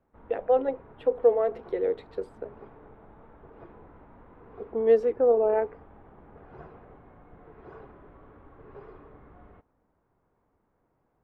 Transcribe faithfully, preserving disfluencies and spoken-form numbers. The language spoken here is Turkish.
Ya bana çok romantik geliyor açıkçası. Müzikal olarak.